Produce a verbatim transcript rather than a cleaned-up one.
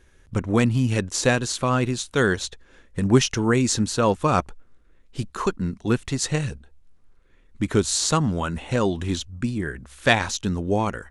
But when he had satisfied his thirst and wished to raise himself up, he couldn't lift his head, because someone held his beard fast in the water.